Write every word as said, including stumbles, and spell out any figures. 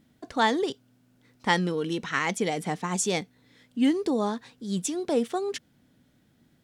团里。他努力爬起来，才发现云朵已经被风